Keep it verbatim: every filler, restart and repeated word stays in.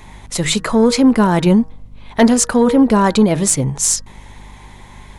So she called him Guardian, and has called him Guardian ever since.